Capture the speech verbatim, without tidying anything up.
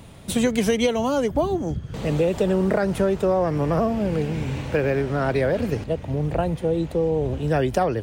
Eso yo que sería lo más adecuado. En vez de tener un rancho ahí todo abandonado, prefiero una área verde. Era como un rancho ahí todo inhabitable.